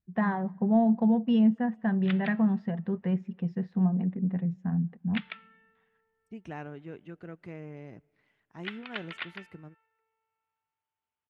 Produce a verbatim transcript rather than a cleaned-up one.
dado? ¿Cómo, cómo piensas también dar a conocer tu tesis? Que eso es sumamente interesante, ¿no? Sí, claro, yo, yo creo que ahí una de las cosas que más